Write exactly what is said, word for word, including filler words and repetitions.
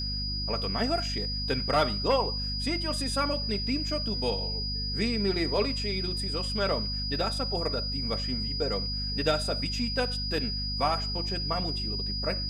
Ale to najhoršie, ten pravý gól, cítil si samotný tým, čo tu bol. Vy, milí voliči idúci so Smerom, nedá sa pohrdať tým vašim výberom. Nedá sa vyčítať ten váš počet mamutí, lebo tí pred,